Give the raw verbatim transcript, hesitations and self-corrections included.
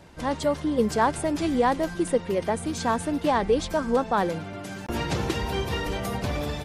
था चौकी इंचार्ज संजय यादव की सक्रियता से शासन के आदेश का हुआ पालन।